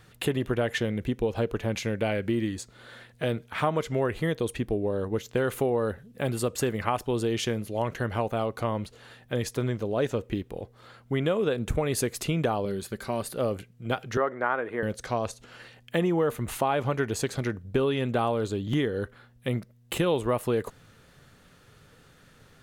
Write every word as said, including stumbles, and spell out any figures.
kidney protection to people with hypertension or diabetes, and how much more adherent those people were, which therefore ends up saving hospitalizations, long-term health outcomes, and extending the life of people. We know that in twenty sixteen dollars, the cost of not, drug non-adherence cost anywhere from five hundred to six hundred billion dollars a year and kills roughly a